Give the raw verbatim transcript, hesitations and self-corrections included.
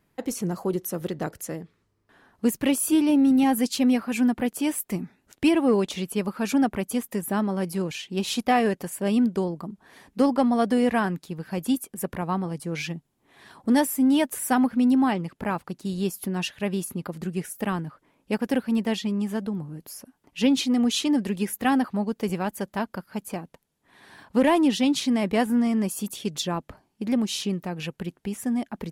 Записи находятся в редакции. Вы спросили меня, зачем я хожу на протесты? В первую очередь я выхожу на протесты за молодежь. Я считаю это своим долгом. Долгом молодой иранки выходить за права молодежи. У нас нет самых минимальных прав, какие есть у наших ровесников в других странах, и о которых они даже не задумываются. Женщины и мужчины в других странах могут одеваться так, как хотят. В Иране женщины обязаны носить хиджаб, и для мужчин также предписаны определенные